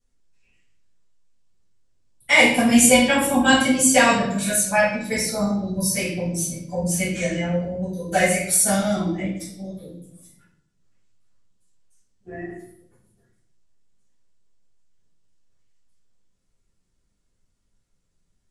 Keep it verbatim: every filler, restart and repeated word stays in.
É, também sempre é o formato inicial, depois você vai aperfeiçoando, não sei como, se- como seria, né, ao longo do- da execução, né, e tudo, né?